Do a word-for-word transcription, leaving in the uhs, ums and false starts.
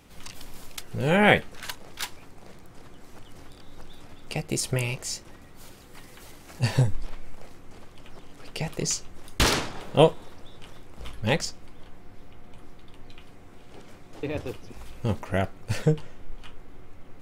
Alright. Get this, Max. We got this. Oh. Max? Yeah, that's... Oh crap.